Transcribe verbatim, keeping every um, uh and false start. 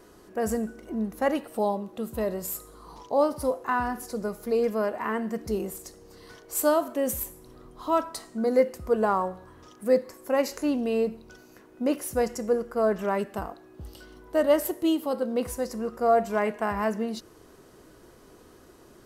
present in ferric form to ferrous also adds to the flavor and the taste. Serve this hot millet pulao with freshly made mixed vegetable curd raita. The recipe for the mixed vegetable curd raita has been